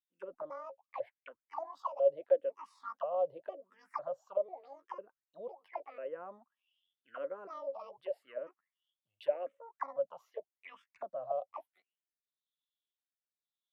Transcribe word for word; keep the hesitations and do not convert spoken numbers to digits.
द्विशताधिकचतुस्शताधिकद्विसहस्रं metre ऊर्ध्वतायां Nagaland राज्यस्य जाफु पर्वतस्य पृष्ठतः अस्ति।